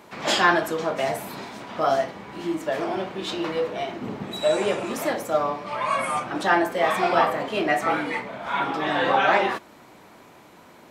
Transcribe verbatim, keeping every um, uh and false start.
trying to do her best, but he's very unappreciative and he's very abusive. So I'm trying to stay as humble as I can. That's what I'm doing with my wife.